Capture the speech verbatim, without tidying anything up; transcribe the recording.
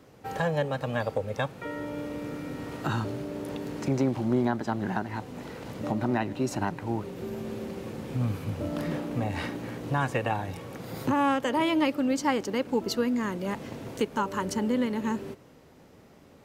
ถ้างั้นมาทำงานกับผมไหมครับจริงๆผมมีงานประจำอยู่แล้วนะครับผมทำงานอยู่ที่สถานทูตแหมน่าเสียดายแต่ถ้ายังไงคุณวิชัยอยากจะได้ภูไปช่วยงานเนี้ยติดต่อผ่านฉันได้เลยนะคะ